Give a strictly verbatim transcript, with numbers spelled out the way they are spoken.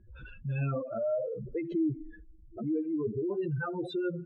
Now, uh, Vicky, you, you were born in Hamilton.